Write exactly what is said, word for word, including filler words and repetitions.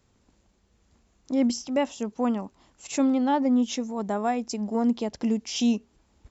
я без тебя все понял в чем не надо ничего давай эти гонки отключи